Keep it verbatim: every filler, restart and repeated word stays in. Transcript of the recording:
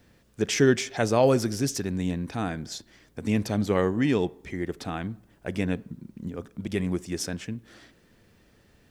The church has always existed in the end times, that the end times are a real period of time, again, you know, beginning with the ascension.